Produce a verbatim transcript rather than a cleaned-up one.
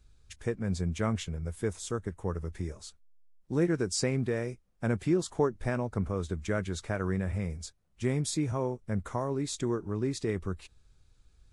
Pittman's injunction in the Fifth Circuit Court of Appeals. Later that same day, an appeals court panel composed of Judges Katarina Haynes, James C. Ho, and Carl E. Stewart released a per